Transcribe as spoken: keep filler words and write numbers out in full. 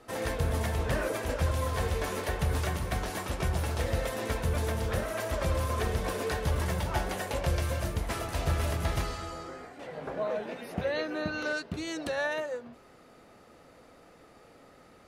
While you're standing looking at him,